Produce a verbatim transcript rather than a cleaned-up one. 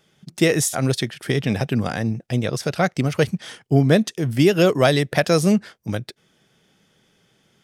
Der ist Unrestricted Free Agent, der hatte nur einen Einjahresvertrag. Dementsprechend im Moment wäre Riley Patterson, Moment,